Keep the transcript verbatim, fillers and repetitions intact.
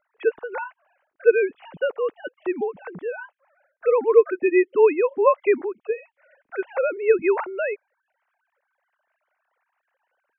그러나 그를 찾아도 찾지 못한지라. 그러므로 그들이 또 여호와께 묻되 그 사람이 여기 왔나이까?